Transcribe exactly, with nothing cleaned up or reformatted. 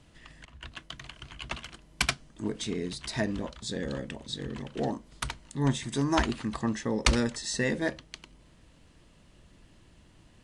which is ten dot zero dot zero dot one. Once you've done that, you can control R to save it.